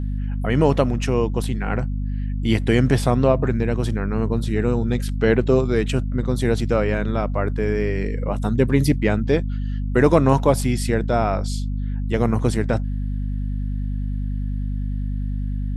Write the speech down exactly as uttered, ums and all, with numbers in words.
A mí me gusta mucho cocinar y estoy empezando a aprender a cocinar. No me considero un experto, de hecho me considero así todavía en la parte de bastante principiante, pero conozco así ciertas, ya conozco ciertas